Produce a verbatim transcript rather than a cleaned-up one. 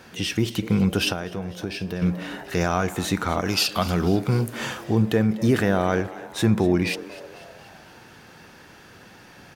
Die wichtigen Unterscheidungen zwischen dem real-physikalisch-analogen und dem irreal-symbolisch